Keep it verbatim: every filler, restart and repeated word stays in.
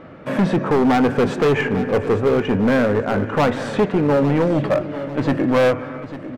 physical manifestation of the Virgin Mary and Christ sitting on the altar, as if it were